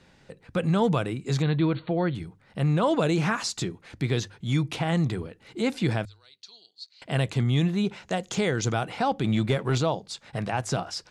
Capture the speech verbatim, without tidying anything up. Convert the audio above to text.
But nobody is going to do it for you. And nobody has to, because you can do it if you have the right tools and a community that cares about helping you get results. And that's us.